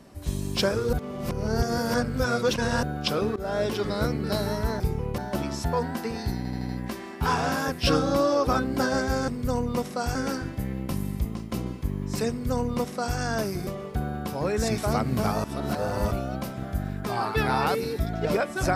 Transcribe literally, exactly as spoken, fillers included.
Giovanna, Giovanna, rispondi a Giovanna, non lo fa. Se non lo fai, poi lei fa andare fuori.